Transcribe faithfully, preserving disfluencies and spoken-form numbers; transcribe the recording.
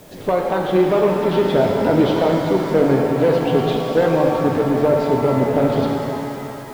Trwa także i warunki życia dla mieszkańców. Chcemy wesprzeć remont, modernizację domów państw